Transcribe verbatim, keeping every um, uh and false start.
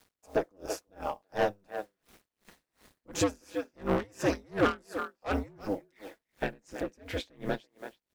thickness now, and, and which is just, you know, you say years are unusual. And it's, it's interesting. You mentioned, you mentioned